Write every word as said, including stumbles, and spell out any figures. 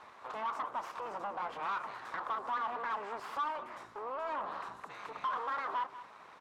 Nessa pesquisa do I B G E, apontou a imagem de cem mil para